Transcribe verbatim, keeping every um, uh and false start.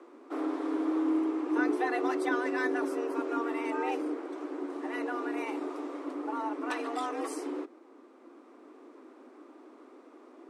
Thanks very much, Alec Anderson, for nominating me. And I nominate Brother Brian Lawrence.